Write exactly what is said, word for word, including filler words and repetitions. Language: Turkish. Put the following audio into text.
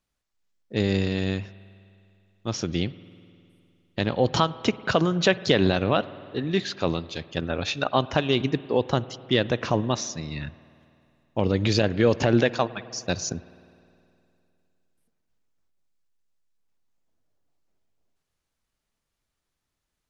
Ee, Nasıl diyeyim? Yani otantik kalınacak yerler var. e, Lüks kalınacak yerler var. Şimdi Antalya'ya gidip de otantik bir yerde kalmazsın yani. Orada güzel bir otelde kalmak istersin.